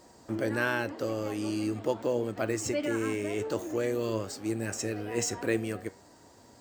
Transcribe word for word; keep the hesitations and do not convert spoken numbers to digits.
campeonato y un poco me parece Pero, que estos juegos vienen a ser ese premio que